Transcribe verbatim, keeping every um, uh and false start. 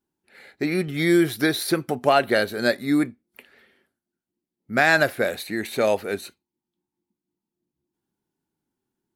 that you'd use this simple podcast and that you would manifest yourself as